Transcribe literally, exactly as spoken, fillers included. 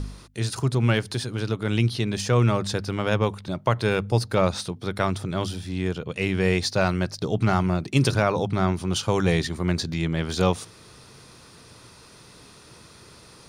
is het goed om even tussen... We zullen ook een linkje in de show notes zetten. Maar we hebben ook een aparte podcast op het account van Elsevier E W staan met de opname, de integrale opname van de schoollezing voor mensen die hem even zelf